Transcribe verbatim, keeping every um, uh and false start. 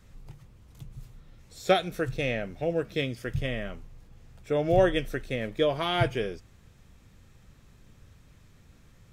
Sutton for Cam. Homer Kings for Cam. Joe Morgan for Cam. Gil Hodges.